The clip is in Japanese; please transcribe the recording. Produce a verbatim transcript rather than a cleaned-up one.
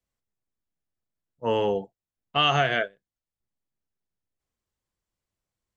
おー。あ、はいはい。